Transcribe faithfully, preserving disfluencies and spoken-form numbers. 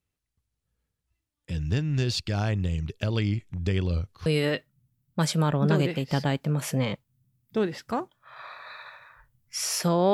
And then this guy named Ellie De La Cruz. こういうマシュマロを投げていただいてますね。どうですか？そう